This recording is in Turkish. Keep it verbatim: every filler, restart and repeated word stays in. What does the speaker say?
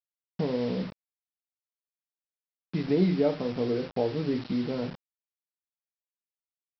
Hmm. Biz neyiz ya kanka, böyle fazla zekiyiz ha.